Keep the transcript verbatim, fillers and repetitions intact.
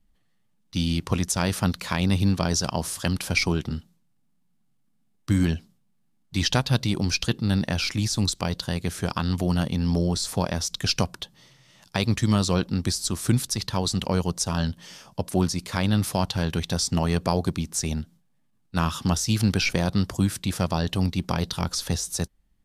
Die Polizei fand keine Hinweise auf Fremdverschulden. Bühl. Die Stadt hat die umstrittenen Erschließungsbeiträge für Anwohner in Moos vorerst gestoppt. Eigentümer sollten bis zu fünfzigtausend Euro zahlen, obwohl sie keinen Vorteil durch das neue Baugebiet sehen. Nach massiven Beschwerden prüft die Verwaltung die Beitragsfestsetzung.